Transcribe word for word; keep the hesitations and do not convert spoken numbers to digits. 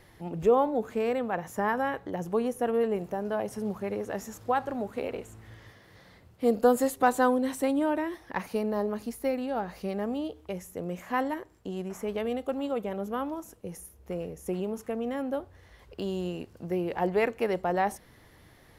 Yo, mujer embarazada, las voy a estar violentando a esas mujeres, a esas cuatro mujeres. Entonces pasa una señora, ajena al magisterio, ajena a mí, este, me jala y dice, ya viene conmigo, ya nos vamos, este, seguimos caminando y de, al ver que de Palacio